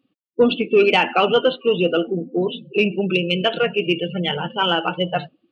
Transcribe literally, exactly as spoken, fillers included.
constituirà causa d'exclusió del concurs l'incompliment dels requisits assenyalats en la base tercera.